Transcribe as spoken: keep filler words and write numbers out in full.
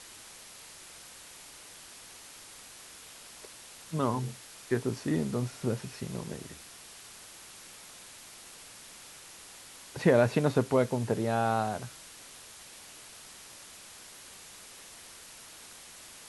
No, si es así, entonces el asesino me... Sí, el asesino se puede counterear.